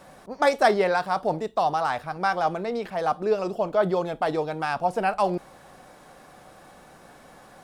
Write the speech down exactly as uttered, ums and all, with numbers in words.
ไม่ใจเย็นแล้วครับผมติดต่อมาหลายครั้งมากแล้วมันไม่มีใครรับเรื่องแล้วทุกคนก็โยนกันไปโยนกันมาเพราะฉะนั้นเอา